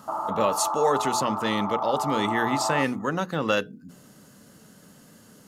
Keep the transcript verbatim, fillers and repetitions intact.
about sports or something, but ultimately here he's saying we're not going to let